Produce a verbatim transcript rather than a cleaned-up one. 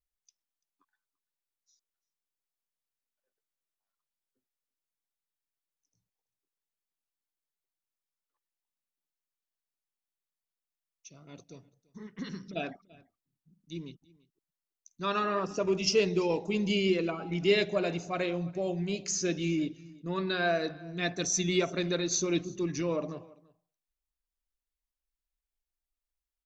Certo. Cioè, dimmi. No, no, no, no, stavo dicendo, quindi la- l'idea è quella di fare un po' un mix, di non eh, mettersi lì a prendere il sole tutto il giorno.